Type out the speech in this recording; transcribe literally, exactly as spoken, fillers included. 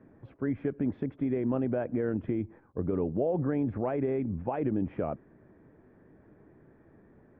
Free shipping, sixty day money-back guarantee, or go to Walgreens Rite Aid Vitamin Shop.